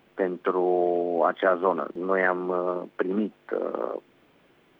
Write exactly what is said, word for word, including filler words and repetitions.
pentru acea zonă. Noi am primit